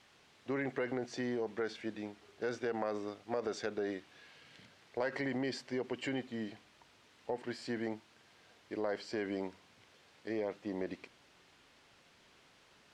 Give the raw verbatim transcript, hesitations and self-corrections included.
during pregnancy or breastfeeding, as their mother, mothers had a likely missed the opportunity of receiving the life-saving A R T medication.